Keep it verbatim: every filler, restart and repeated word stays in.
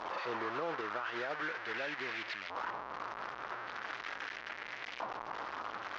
est le nom des variables de l'algorithme.